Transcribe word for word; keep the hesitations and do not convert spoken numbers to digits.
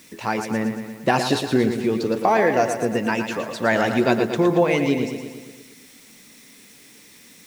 advertisement, that's just putting fuel to the fire. That's the, the nitros, right? Like you got the turbo engine.